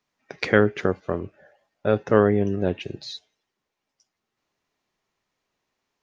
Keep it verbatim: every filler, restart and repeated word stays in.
The character from Arthurian legends.